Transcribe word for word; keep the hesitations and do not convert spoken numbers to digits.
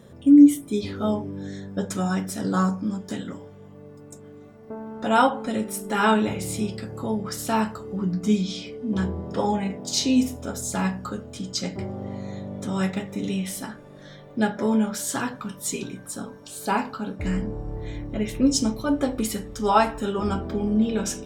in iz stihov v tvojo celotno telo. Prav predstavljaj si, kako vsak vdih napolni čisto vsak kotiček tvojega telesa, napolni vsako celico, vsak organ, resnično kot da bi se tvoje telo napolnilo s